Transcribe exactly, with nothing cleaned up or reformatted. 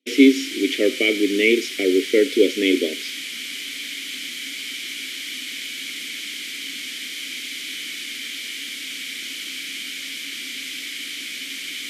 Pieces which are packed with nails are referred to as nail bugs.